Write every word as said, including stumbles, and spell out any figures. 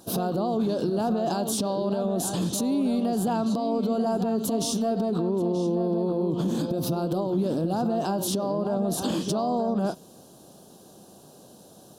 فدای لب عطشانوس سینه زنباد و لب تشنه بگو، به فدای لب عطشانوس جان